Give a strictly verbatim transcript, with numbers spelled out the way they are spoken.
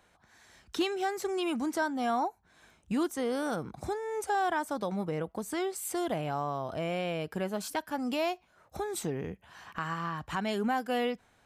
김현숙님이 문자 왔네요. 요즘 혼자라서 너무 외롭고 쓸쓸해요. 예, 그래서 시작한 게 혼술. 아, 밤에 음악을